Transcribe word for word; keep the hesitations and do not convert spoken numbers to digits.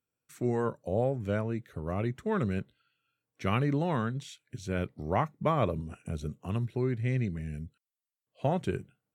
for All Valley Karate Tournament, Johnny Lawrence is at rock bottom as an unemployed handyman, haunted